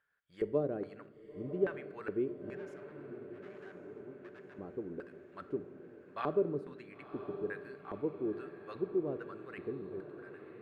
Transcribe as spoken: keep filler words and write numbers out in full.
எவ்வாறாயினும் இந்தியாவைப் போலவே உள்ளது மற்றும் பாபர் மசூதி இடிப்புக்கு பிறகு அவ்வப்போது வகுப்புவாத வன்முறைகள் நிகழ்ந்துள்ளன.